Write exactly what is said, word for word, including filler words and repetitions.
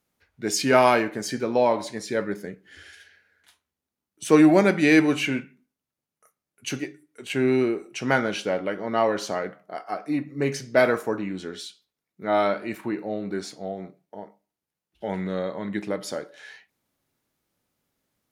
the C I, you can see the logs, you can see everything. So you want to be able to to get to to manage that, like on our side. Uh, it makes it better for the users uh, if we own this on on on, uh, on GitLab side.